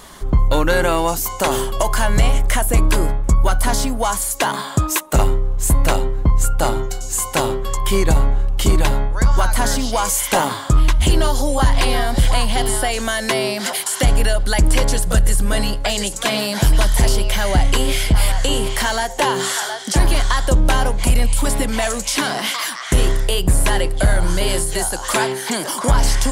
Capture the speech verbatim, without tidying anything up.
俺らはスターお金稼ぐ私はスタースタースタースタースターキラキラ私はスターHe know who I am, ain't had to say my name. Stack it up like Tetris, but this money ain't a game. Watashi kawaii, e karada. Drinking out the bottle, getting twisted, Maruchan. Big exotic Hermes, this a crack. Hmm. Watch two.